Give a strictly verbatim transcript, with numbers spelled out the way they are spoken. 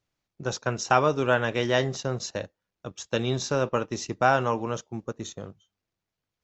Descansava durant aquell any sencer, abstenint-se de participar en algunes competicions.